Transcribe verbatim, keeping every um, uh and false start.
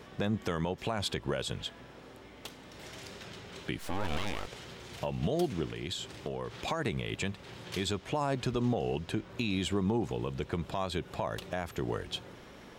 than thermoplastic resins. Before mold, a mold release, or parting agent, is applied to the mold to ease removal of the composite part afterwards.